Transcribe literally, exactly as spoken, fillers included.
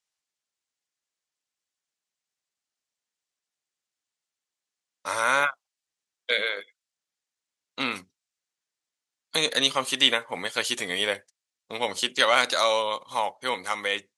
อาเออๆอืมเฮ้ยอันนี้ความคิดดีนะผมไม่เคยคิดถึงอย่างนี้เลยของผมคิดแต่ว่าจะเอาหอกที่ผมทำไป